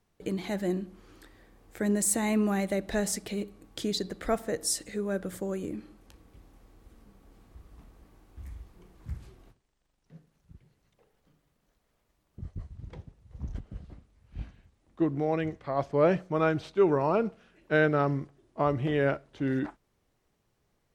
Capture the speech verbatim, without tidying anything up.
in heaven, for in the same way they persecuted the prophets who were before you. Good morning, Pathway. My name's still Ryan, and um, I'm here to